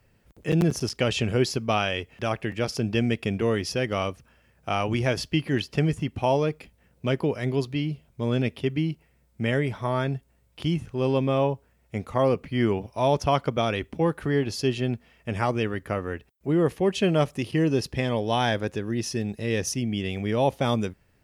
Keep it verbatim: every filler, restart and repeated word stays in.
In this discussion hosted by Doctor Justin Dimick and Dori Segov, uh, we have speakers Timothy Pollock, Michael Englesby, Melina Kibbe, Mary Hahn, Keith Lillamo, and Carla Pugh all talk about a poor career decision and how they recovered. We were fortunate enough to hear this panel live at the recent A S C meeting. We all found it